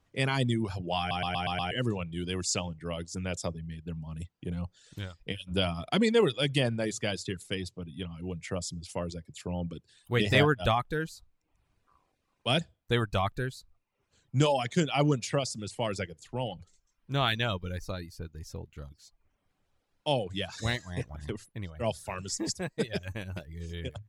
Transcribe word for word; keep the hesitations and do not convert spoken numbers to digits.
And I knew why. Everyone knew they were selling drugs, and that's how they made their money, you know? Yeah. And, uh, I mean, they were, again, nice guys to your face, but, you know, I wouldn't trust them as far as I could throw them. But Wait, they, they had, were doctors? Uh, what? They were doctors? No, I couldn't. I wouldn't trust them as far as I could throw them. No, I know, but I thought you said they sold drugs. Oh, yeah. Wah, wah, wah. Anyway. They're all pharmacists. yeah. yeah, yeah, yeah.